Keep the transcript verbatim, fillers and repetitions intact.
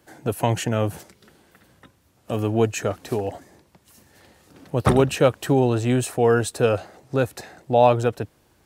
the function of, of the woodchuck tool. What the woodchuck tool is used for is to lift logs up to